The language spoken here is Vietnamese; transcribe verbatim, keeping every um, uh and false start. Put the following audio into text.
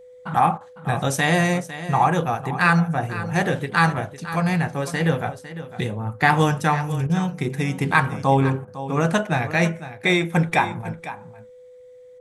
Đó là tôi sẽ nói được ờ, tiếng Anh và hiểu hết được tiếng Anh, và có lẽ là tôi sẽ được ờ, điểm ờ, cao hơn trong những ờ, kỳ thi tiếng Anh của tôi luôn. Tôi rất thích là cái cái phân cảnh mà